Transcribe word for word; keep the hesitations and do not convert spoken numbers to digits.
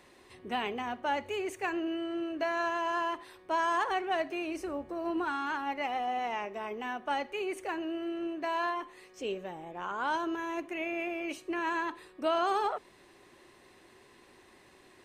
Ganpati स्कंद Parvati सुकुमार Ganpati स्कंद Shiv Ram Krishna गो